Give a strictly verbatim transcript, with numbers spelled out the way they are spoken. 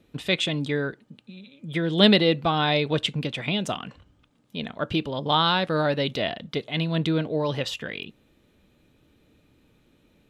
In fiction, you're you're limited by what you can get your hands on. You know, are people alive or are they dead? Did anyone do an oral history?